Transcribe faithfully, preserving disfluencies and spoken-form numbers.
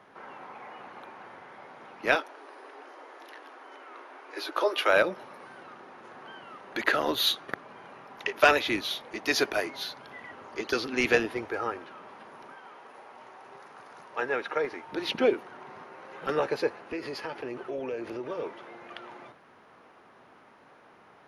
Yeah, it's a contrail because it vanishes, it dissipates, it doesn't leave anything behind. I know it's crazy, but it's true. And like I said, this is happening all over the world.